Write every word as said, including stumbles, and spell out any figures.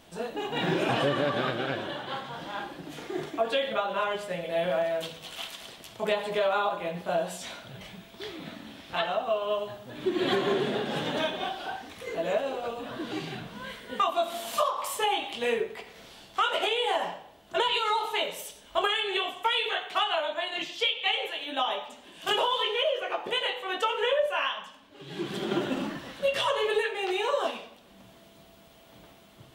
Is it? I was joking about the marriage thing, you know. I um, probably have to go out again first. Hello? Hello? Oh, for fuck's sake, Luke! I'm here! I'm at your office! I'm wearing your favourite colour! I'm playing those shit games that you liked! I'm holding these like a pinnock from a Don Lewis ad! You can't even look me in the eye!